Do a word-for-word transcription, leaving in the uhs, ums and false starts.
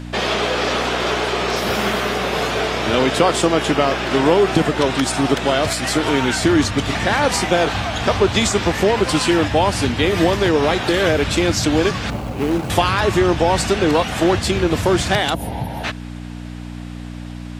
You know, we talk so much about the road difficulties through the playoffs and certainly in this series, but the Cavs have had a couple of decent performances here in Boston. Game one, they were right there, had a chance to win it. Game five here in Boston, they were up fourteen in the first half.